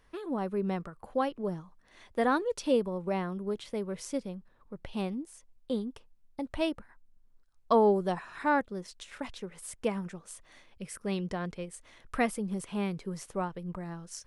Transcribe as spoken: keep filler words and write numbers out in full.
Now I remember quite well that on the table round which they were sitting were pens, ink, and paper. "Oh, the heartless, treacherous scoundrels!" exclaimed Dantès, pressing his hand to his throbbing brows.